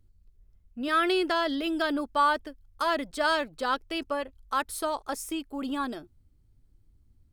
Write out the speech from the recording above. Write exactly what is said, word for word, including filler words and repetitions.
ञ्याणें दा लिंगानुपात हर ज्हार जागतें पर अट्ठ सौ अस्सी कुड़ियां न।